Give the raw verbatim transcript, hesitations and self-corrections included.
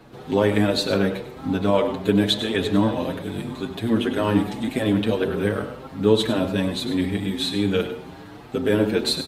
Light anesthetic, the dog the next day is normal. Like the, the tumors are gone, you, you can't even tell they were there. Those kind of things, when you, you see the, the benefits.